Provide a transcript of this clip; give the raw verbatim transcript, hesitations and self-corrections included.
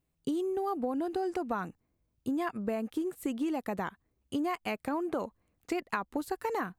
ᱤᱧ ᱱᱚᱶᱟ ᱵᱚᱱᱚᱫᱚᱞ ᱫᱚ ᱵᱟᱝ ! ᱤᱧᱟᱹᱜ ᱵᱮᱝᱠᱤᱝ ᱥᱤᱜᱤᱞ ᱟᱠᱟᱫᱟ ᱾ ᱤᱧᱟᱹᱜ ᱮᱠᱟᱣᱩᱱᱴ ᱫᱚ ᱪᱮᱫ ᱟᱯᱳᱥ ᱟᱠᱟᱱᱟ ?